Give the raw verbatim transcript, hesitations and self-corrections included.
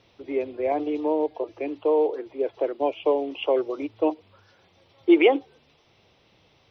bien de ánimo, contento, el día está hermoso, un sol bonito y bien.